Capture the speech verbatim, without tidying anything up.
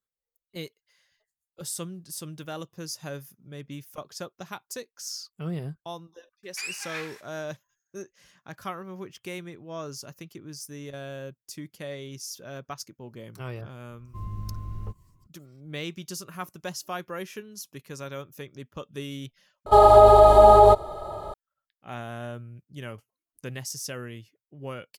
it some some developers have maybe fucked up the haptics. Oh yeah, on the P S. So uh, I can't remember which game it was. I think it was the uh, two K uh, basketball game. Oh yeah. Um, maybe doesn't have the best vibrations because I don't think they put the um you know the necessary work